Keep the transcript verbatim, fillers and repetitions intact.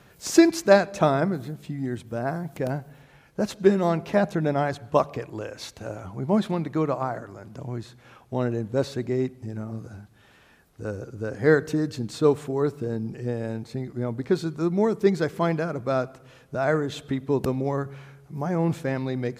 Since that time, a few years back, uh, that's been on Catherine and I's bucket list. Uh, we've always wanted to go to Ireland, always wanted to investigate, you know, the the, the heritage and so forth, and, and you know, because the more things I find out about the Irish people, the more my own family makes